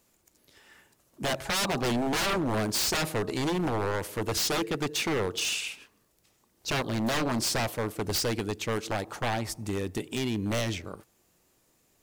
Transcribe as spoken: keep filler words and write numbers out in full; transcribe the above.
that probably no one suffered anymore for the sake of the church. Certainly no one suffered for the sake of the church like Christ did to any measure.